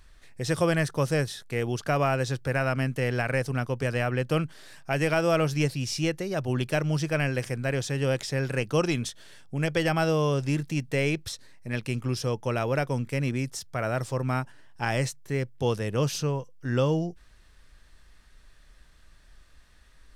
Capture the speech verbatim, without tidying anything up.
Ese joven escocés que buscaba desesperadamente en la red una copia de Ableton ha llegado a los diecisiete y a publicar música en el legendario sello Excel Recordings, un E P llamado Dirty Tapes, en el que incluso colabora con Kenny Beats para dar forma a este poderoso low